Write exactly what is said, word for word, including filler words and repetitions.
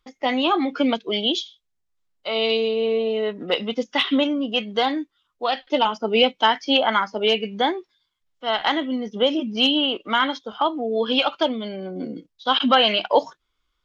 ناس تانية ممكن ما تقوليش. آه، ب- بتستحملني جدا وقت العصبية بتاعتي، أنا عصبية جدا. فأنا بالنسبة لي دي معنى الصحاب، وهي أكتر من صاحبة، يعني أخت.